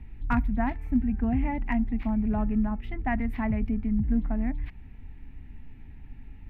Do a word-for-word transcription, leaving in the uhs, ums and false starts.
After that, simply go ahead and click on the login option that is highlighted in blue color.